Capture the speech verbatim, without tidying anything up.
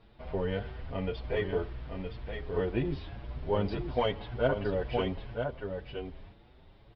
for you on this paper, on this paper, where these ones that point that direction, that direction.